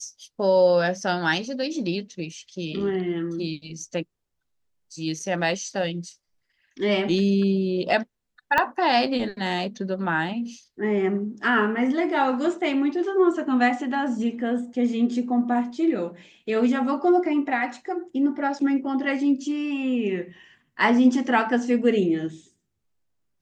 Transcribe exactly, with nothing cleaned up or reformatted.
Tipo, é só mais de dois litros que, É, que isso tem disso, é bastante. é, E é pra pele, né? E tudo mais. é. Ah, mas legal, eu gostei muito da nossa conversa e das dicas que a gente compartilhou. Eu já vou colocar em prática e no próximo encontro a gente a gente troca as figurinhas.